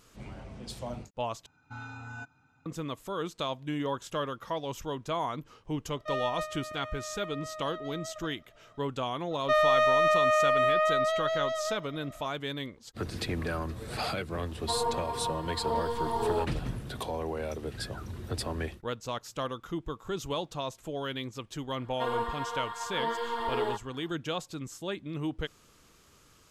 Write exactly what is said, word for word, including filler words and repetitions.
It's fun. Boston. In the first of New York starter Carlos Rodon, who took the loss to snap his seven-start win streak. Rodon allowed five runs on seven hits and struck out seven in five innings. Put the team down five runs was tough, so it makes it hard for, for them to, to claw their way out of it, so that's on me. Red Sox starter Cooper Criswell tossed four innings of two-run ball and punched out six, but it was reliever Justin Slayton who picked